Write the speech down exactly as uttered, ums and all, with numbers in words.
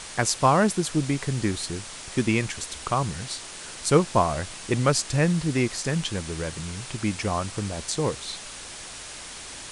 As far as this would be conducive to the interests of commerce, so far it must tend to the extension of the revenue to be drawn from that source.